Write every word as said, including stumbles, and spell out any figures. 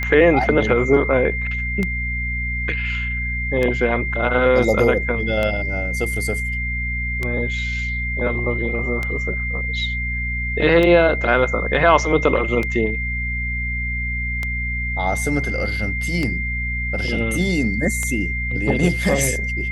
فين فين الهزوم اي. ماشي يا عم تعالى يلا دور اسألك انا. كده صفر صفر. ماشي يلا بينا صفر صفر. ماشي ايه هي تعالى اسألك ايه هي عاصمة الأرجنتين؟ عاصمة الأرجنتين مم. أرجنتين ميسي ليونيل ميسي.